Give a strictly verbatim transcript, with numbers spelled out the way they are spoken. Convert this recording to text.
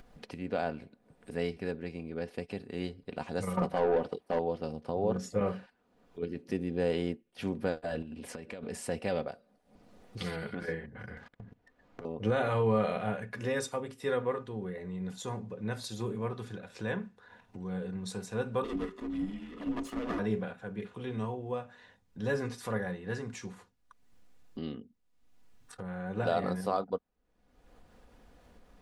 بتبتدي بقى ال- زي كده بريكنج باد، فاكر ايه الاحداث اه تتطور تتطور تتطور، بالظبط. وتبتدي بقى ايه تشوف بقى السايكابا السايكابا بقى. آه، أيوة. اه. لا هو آه، ليا اصحابي كتيره برضو يعني نفسهم نفس ذوقي برضو في الافلام والمسلسلات برضو بيحكوا لي انا بتفرج عليه بقى، فبيحكوا لي ان هو لازم تتفرج عليه، لازم تشوفه. امم. فلا لا انا يعني. انصحك برضه.